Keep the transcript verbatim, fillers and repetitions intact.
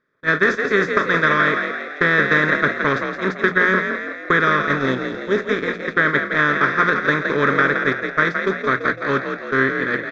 Now this is something that I share then across Instagram, Twitter and LinkedIn. With the Instagram account, I have it linked automatically to Facebook like I told you to do in a